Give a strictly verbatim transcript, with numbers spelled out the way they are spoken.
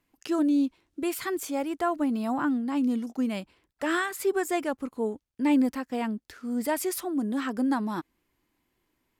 टकिअ'नि बे सानसेयारि दावबायनायाव आं नायनो लुगैनाय गासैबो जायगाफोरखौ नायनो थाखाय आं थोजासे सम मोन्नो हागोन नामा?